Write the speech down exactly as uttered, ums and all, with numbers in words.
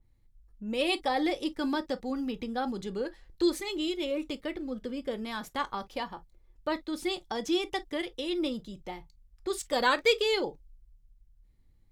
में कल्ल इक म्हत्तवपूर्ण मीटिंगा मूजब तुसें गी रेल टिकट मुलतवी करने आस्तै आखेआ हा पर तुसें अजें तक्कर एह् नेईं कीता ऐ। तुस करा 'रदे केह् ओ?